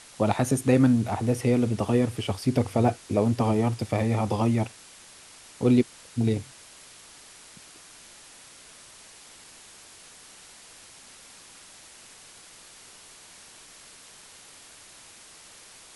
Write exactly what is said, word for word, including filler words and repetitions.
ولا حاسس دايما الأحداث هي اللي بتغير في شخصيتك، فلا لو أنت غيرت فهي هتغير؟ قول لي ليه.